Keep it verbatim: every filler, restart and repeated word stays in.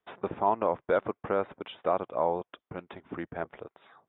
the founder of Barefoot Press, which started out printing free pamphlets.